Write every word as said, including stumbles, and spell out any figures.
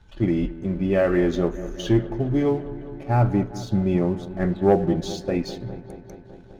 Particularly in the areas of Circleville, Kavitz Mills and Robbins Station.